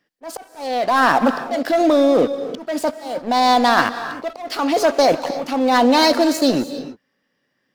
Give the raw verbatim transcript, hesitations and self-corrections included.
แล้วสเตจอะมันก็เป็นเครื่องมือยูเป็นสเตจแมนอะยูก็ต้องทำให้สเตจครูทำงานง่ายขึ้นสิ